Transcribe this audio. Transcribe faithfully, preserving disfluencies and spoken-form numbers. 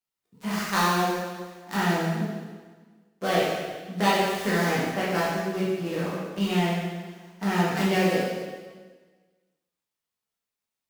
to have um, like that experience that God is with you. And um, I know that